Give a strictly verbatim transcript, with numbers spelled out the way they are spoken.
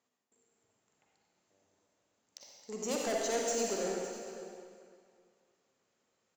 где качать игры